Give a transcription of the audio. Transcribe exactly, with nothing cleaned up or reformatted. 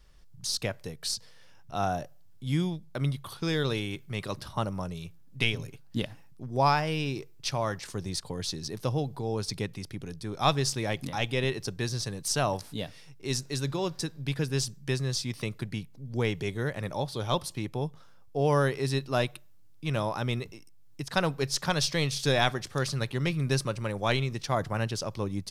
skeptics. Uh, you, I mean, you clearly make a ton of money daily. Yeah. Why charge for these courses if the whole goal is to get these people to do it? Obviously, I yeah. I get it. It's a business in itself. Yeah. Is is the goal to because this business you think could be way bigger and it also helps people, or is it like, you know, I mean, it's kind of it's kind of strange to the average person. Like, you're making this much money. Why do you need to charge? Why not just upload YouTube